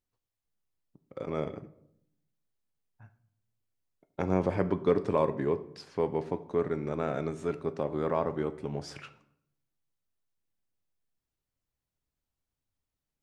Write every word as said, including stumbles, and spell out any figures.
انا انا بحب تجارة العربيات، فبفكر ان انا انزل قطع غيار عربيات لمصر.